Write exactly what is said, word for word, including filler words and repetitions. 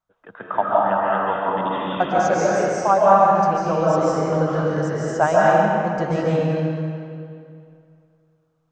it's a comprehensive. Okay, so it's five hundred ten dollars equivalent of the same in Dunedin.